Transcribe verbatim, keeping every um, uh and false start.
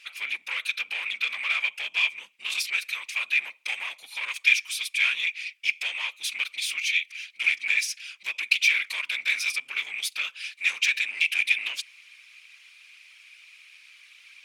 Маква ли бройката болни да намалява по-бавно, но за сметка на това да има по-малко хора в тежко състояние и по-малко смъртни случаи. Дори днес, въпреки че е рекорден ден за заболеваемостта, не е отчетен нито един нов